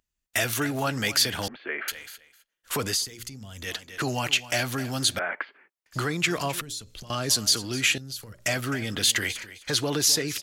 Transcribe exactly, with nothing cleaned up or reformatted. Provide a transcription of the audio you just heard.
Everyone makes it home safe. For the safety-minded who watch everyone's backs, Grainger offers supplies and solutions for every industry, as well as safety